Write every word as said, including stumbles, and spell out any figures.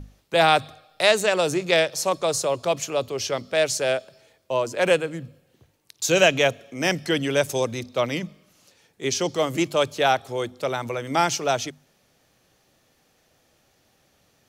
Tehát ezzel az ige szakasszal kapcsolatosan persze az eredeti szöveget nem könnyű lefordítani, és sokan vitatják, hogy talán valami másolási